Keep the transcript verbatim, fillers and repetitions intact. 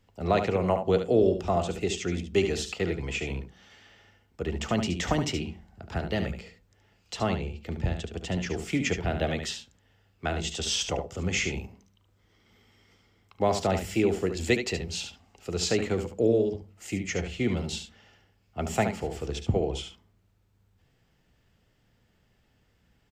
And like it or not, we're all part of history's biggest killing machine. But in twenty twenty, a pandemic, tiny compared to potential future pandemics, managed to stop the machine. Whilst I feel for its victims, for the sake of all future humans, I'm thankful for this pause.